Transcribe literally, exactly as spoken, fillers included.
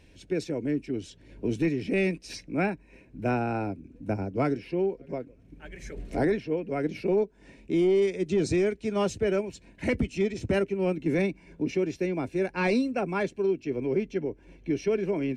especialmente os, os dirigentes, né, da, da, do AgriShow, do AgriShow. AgriShow, do AgriShow, e dizer que nós esperamos repetir, espero que no ano que vem os senhores tenham uma feira ainda mais produtiva, no ritmo que os senhores vão indo.